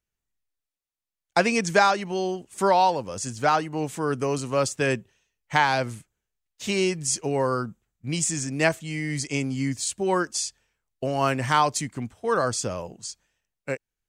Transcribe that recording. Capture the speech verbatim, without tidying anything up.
I think it's valuable for all of us. It's valuable for those of us that have kids or nieces and nephews in youth sports on how to comport ourselves.